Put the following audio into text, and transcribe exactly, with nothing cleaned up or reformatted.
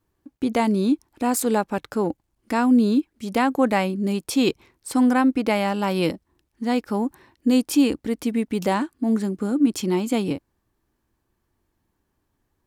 पिडानि राजउलाफादखौ गावनि बिदा गदाइ नैथि संग्रामपिडाया लायो, जायखौ नैथि पृथ्वीपिडा मुंजोंबो मिथिनाय जायो।